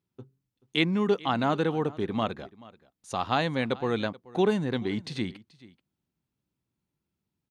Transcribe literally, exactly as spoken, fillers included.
എന്നോട് അനാദരവോടെ പെരുമാറുക, സഹായം വേണ്ടപ്പോഴെല്ലാം കുറെ നേരം വെയിറ്റ് ചെയ്യിക്കും.